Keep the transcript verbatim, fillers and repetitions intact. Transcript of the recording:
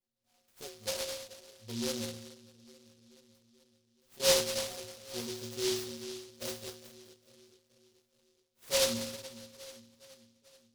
football, balloon, qualification, effort, fun.